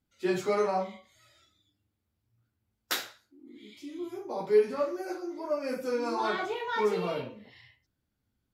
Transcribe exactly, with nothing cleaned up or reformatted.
Change করো নাম। বাপের জন্মে এরকম কোনো মেয়ের সঙ্গে আমার হয়।